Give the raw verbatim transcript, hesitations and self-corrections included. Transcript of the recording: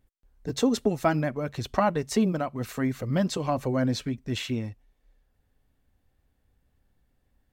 The TalkSport Fan Network is proudly teaming up with Free for Mental Health Awareness Week this year.